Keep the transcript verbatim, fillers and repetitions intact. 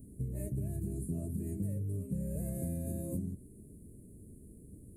É grande o sofrimento meu.